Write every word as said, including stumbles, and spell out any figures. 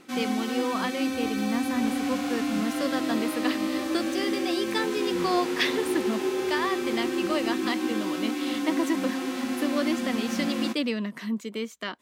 で森を歩いている皆さんにすごく楽しそうだったんですが、途中でねいい感じにこうカラスのガーって鳴き声が入るのもねなんかちょっとツボでしたね。一緒に見てるような感じでした。